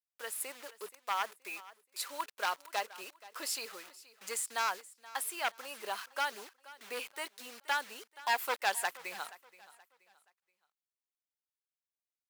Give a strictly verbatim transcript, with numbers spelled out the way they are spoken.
ਪ੍ਰਸਿੱਧ ਉਤਪਾਦ ਤੇ ਛੋਟ ਪ੍ਰਾਪਤ ਕਰਕੇ ਖੁਸ਼ੀ ਹੋਈ, ਜਿਸ ਨਾਲ ਅਸੀਂ ਆਪਣੇ ਗ੍ਰਾਹਕਾਂ ਨੂੰ ਬਿਹਤਰ ਕੀਮਤਾਂ ਦੀ ਆਫਰ ਕਰ ਸਕਦੇ ਹਾਂ।